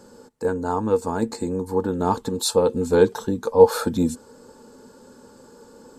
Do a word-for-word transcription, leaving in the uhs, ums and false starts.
Der Name Viking wurde nach dem Zweiten Weltkrieg auch für die